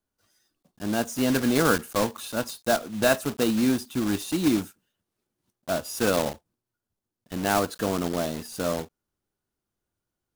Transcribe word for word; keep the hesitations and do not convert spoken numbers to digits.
And that's the end of an earwig, folks. That's that. That's what they used to receive uh, Syl, and now it's going away. So